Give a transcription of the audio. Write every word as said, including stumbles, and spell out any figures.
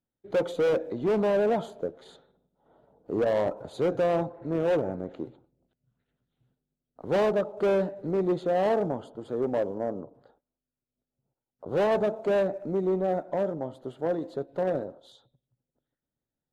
kutsutakse Jumala lasteks ja seda me olemegi. Vaadake, millise armastuse Jumal on andnud. Vaadake, milline armastus valitseb taevas.